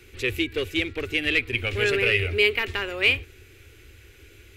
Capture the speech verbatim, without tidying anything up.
Checito cien por cien eléctrico que bueno, os he traído. Me, me ha encantado, ¿eh?